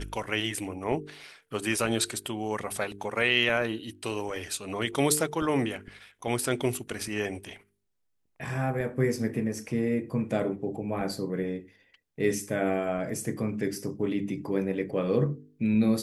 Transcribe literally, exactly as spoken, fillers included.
el correísmo, ¿no? Los diez años que estuvo Rafael Correa y, y todo eso, ¿no? ¿Y cómo está Colombia? ¿Cómo están con su presidente? Ah, vea, pues me tienes que contar un poco más sobre esta, este contexto político en el Ecuador. No